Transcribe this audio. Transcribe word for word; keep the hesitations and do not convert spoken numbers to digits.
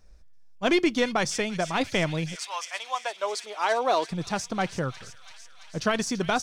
Let me begin by saying that my family, as well as anyone that knows me I R L, can attest to my character. I try to see the best